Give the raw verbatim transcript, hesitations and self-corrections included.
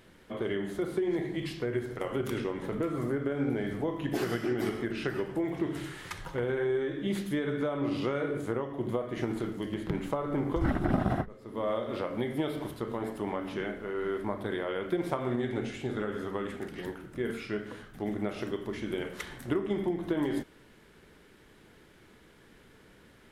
Materiałów sesyjnych i cztery sprawy bieżące. Bez zbędnej zwłoki przechodzimy do pierwszego punktu i stwierdzam, że w roku dwa tysiące dwudziestym czwartym komisja nie wypracowała żadnych wniosków, co Państwo macie w materiale. Tym samym jednocześnie zrealizowaliśmy pierwszy punkt naszego posiedzenia. Drugim punktem jest